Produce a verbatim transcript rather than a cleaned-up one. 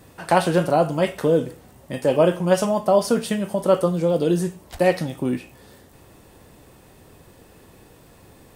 a caixa de entrada do Mike Club. Entre agora e comece a montar o seu time contratando jogadores e técnicos.